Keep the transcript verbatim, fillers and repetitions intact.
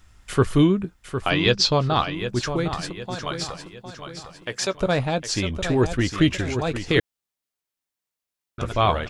For food, for I yet saw not which way to supply myself, except that I had seen two or three creatures like hares devoured.